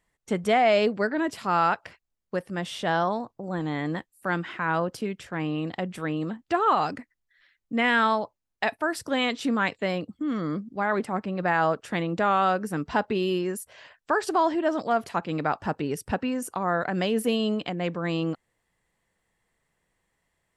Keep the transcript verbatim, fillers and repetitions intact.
Today, we're going to talk with Michelle Lennon from How to Train a Dream Dog. Now, at first glance, you might think, hmm, why are we talking about training dogs and puppies? First of all, who doesn't love talking about puppies? Puppies are amazing and they bring